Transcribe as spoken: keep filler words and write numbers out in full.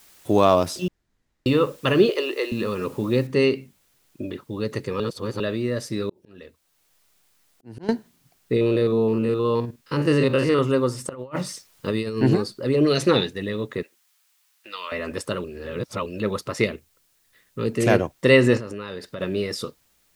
jugabas? Y yo, para mí, el, el, bueno, el juguete, mi juguete que más me gustó en la vida ha sido un Lego. Ujú, Sí, un Lego, un Lego. Antes de que aparecieran los Legos de Star Wars, había ujú. unos, había unas naves de Lego que no eran de Star Wars, era un Lego espacial. ¿No? Y tenía Claro. tres de esas naves. Para mí eso.